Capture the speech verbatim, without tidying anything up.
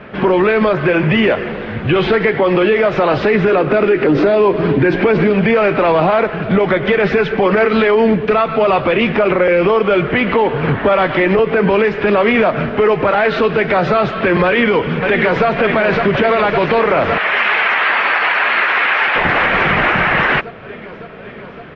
Problemas del día. Yo sé que cuando llegas a las seis de la tarde cansado, después de un día de trabajar, lo que quieres es ponerle un trapo a la perica alrededor del pico para que no te moleste la vida. Pero para eso te casaste, marido. Te casaste para escuchar a la cotorra.